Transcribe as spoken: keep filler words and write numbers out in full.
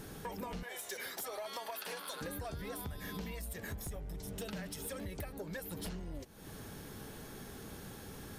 ровно вместе, все равно воскреснут для словесной вместе. Все будет иначе, все не как у местных шлюх.